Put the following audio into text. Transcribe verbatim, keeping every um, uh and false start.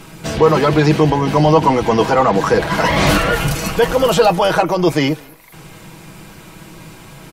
Bueno, yo al principio un poco incómodo con que condujera una mujer. ¿Ves cómo no se la puede dejar conducir?